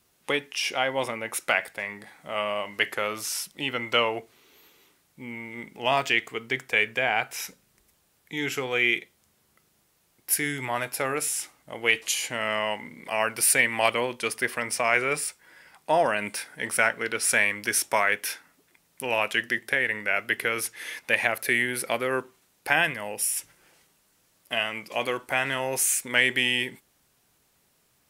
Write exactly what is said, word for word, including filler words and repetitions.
which I wasn't expecting, uh, because even though mm, logic would dictate that, usually two monitors, which um, are the same model, just different sizes, aren't exactly the same despite logic dictating that, because they have to use other panels, and other panels maybe